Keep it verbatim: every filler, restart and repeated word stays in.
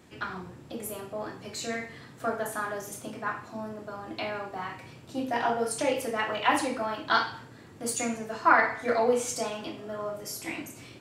um, example and picture for glissandos is think about pulling the bow and arrow back. Keep that elbow straight so that way as you're going up the strings of the harp, you're always staying in the middle of the strings.